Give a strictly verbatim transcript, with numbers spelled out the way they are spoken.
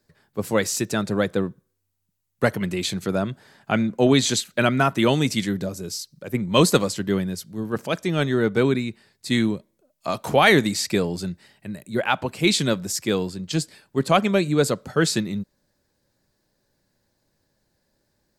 before I sit down to write the recommendation for them. I'm always just, and I'm not the only teacher who does this. I think most of us are doing this. We're reflecting on your ability to acquire these skills and, and your application of the skills. And just, we're talking about you as a person in